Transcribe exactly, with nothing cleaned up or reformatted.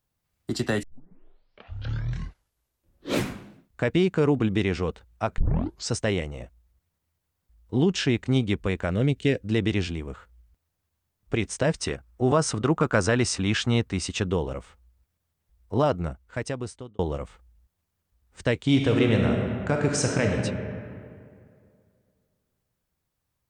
И читайте. Копейка рубль бережет, а состояние. Лучшие книги по экономике для бережливых. Представьте, у вас вдруг оказались лишние тысяча долларов. Ладно, хотя бы сто долларов. В такие-то времена, как их сохранить?